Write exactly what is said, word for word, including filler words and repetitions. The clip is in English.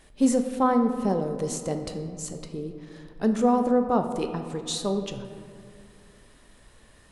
"He's a fine fellow, this Denton," said he, "and rather above the average soldier."